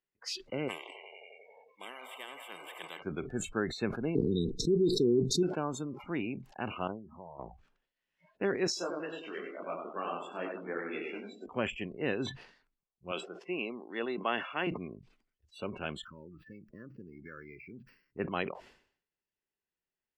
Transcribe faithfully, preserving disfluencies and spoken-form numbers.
A. Maros Janssens conducted the Pittsburgh Symphony on October third, two thousand three at Hine Hall. There is some mystery about the Brahms Haydn variations. The question is, was the theme really by Haydn? It's sometimes called the Saint Anthony variation. It might